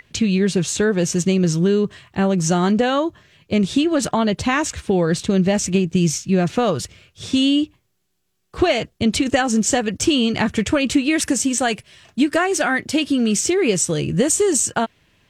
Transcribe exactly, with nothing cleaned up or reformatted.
two years of service. His name is Lou Elizondo, and he was on a task force to investigate these U F Os. He quit in two thousand seventeen after twenty-two years because he's like, you guys aren't taking me seriously. This is uh,